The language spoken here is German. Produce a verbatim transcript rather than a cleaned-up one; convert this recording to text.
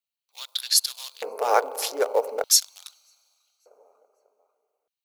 Bordrestaurant in Wagen vier aufmerksam machen.